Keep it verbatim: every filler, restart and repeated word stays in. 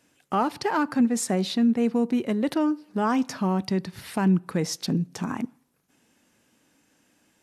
After our conversation, there will be a little light-hearted, fun question time.